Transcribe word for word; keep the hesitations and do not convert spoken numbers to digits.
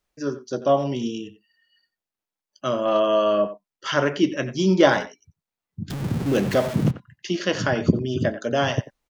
จะจะต้องมีเอ่อภารกิจอันยิ่งใหญ่เหมือนกับที่ใครๆเขามีกันก็ได้